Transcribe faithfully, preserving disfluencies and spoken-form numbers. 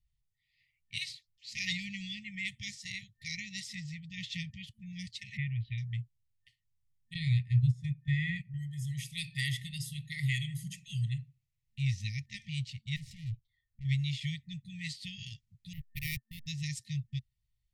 Isso saiu em um ano e meio para ser o cara decisivo das Champions com um artilheiro, sabe? É, é você ter uma visão estratégica da sua carreira no futebol, né? Exatamente. E assim, o Vinícius Júnior não começou a comprar todas as campanhas